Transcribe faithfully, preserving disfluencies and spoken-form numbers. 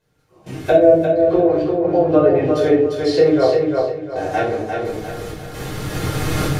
Gewoon dat ik in twee, twee, zeven, zeven, hebben, hebben, hebben.